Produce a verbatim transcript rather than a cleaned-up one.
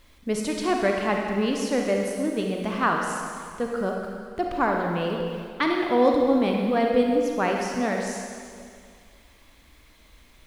Mister Tebrick had three servants living in the house, the cook, the parlor maid, and an old woman who had been his wife's nurse.